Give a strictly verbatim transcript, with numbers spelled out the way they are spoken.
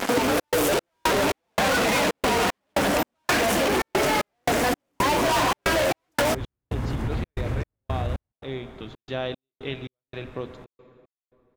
El ciclo se había renovado, eh, entonces ya él, él iba a ser el proto.